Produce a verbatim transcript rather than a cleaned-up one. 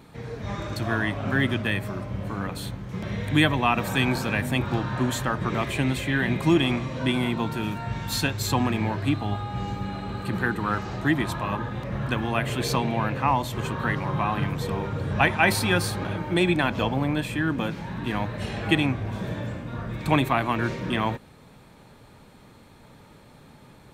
It's a very, very good day for, for us. We have a lot of things that I think will boost our production this year, including being able to sit so many more people compared to our previous pub, that will actually sell more in-house, which will create more volume. So I, I see us maybe not doubling this year, but, you know, getting twenty-five hundred, you know,